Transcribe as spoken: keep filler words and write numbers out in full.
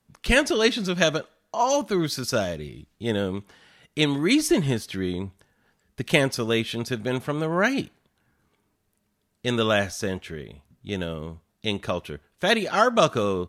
cancellations have happened all through society. You know, in recent history, the cancellations have been from the right in the last century, you know, in culture. Fatty Arbuckle